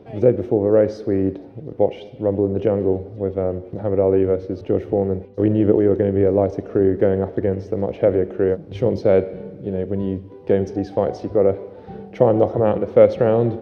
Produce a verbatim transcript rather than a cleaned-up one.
The day before the race, we'd watched Rumble in the Jungle with um, Muhammad Ali versus George Foreman. We knew that we were going to be a lighter crew going up against a much heavier crew. Sean said, you know, when you go into these fights, you've got to try and knock them out in the first round.